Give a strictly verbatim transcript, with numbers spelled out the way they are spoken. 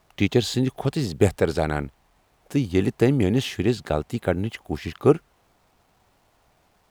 Teacher سٕنٛدِ کھۅتہٕ بہتر زانان تہٕ ییلہِ تٔمۍ میٲنِس شُرِس غلطی کڈنٕچ کوٗشِش کٔر۔